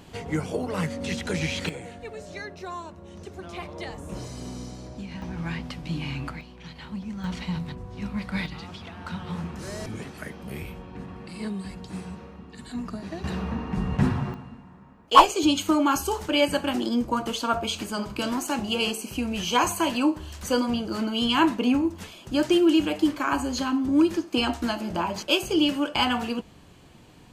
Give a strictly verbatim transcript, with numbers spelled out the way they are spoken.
Your whole life just because you're scared. It was your job to protect us. You have a right to be angry. I know you love him, and you'll regret it if you don't come home. You ain't like me. I am like you, and I'm glad. Esse, gente, foi uma surpresa pra mim enquanto eu estava pesquisando, porque eu não sabia. Esse filme já saiu, se eu não me engano, em abril. E eu tenho o livro aqui em casa já há muito tempo, na verdade. Esse livro era um livro